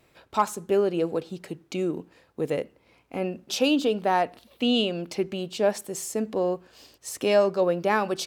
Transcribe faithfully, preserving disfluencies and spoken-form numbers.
possibility of what he could do with it. And changing that theme to be just this simple scale going down, which